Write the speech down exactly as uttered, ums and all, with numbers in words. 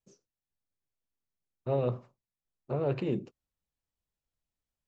اه اه اكيد.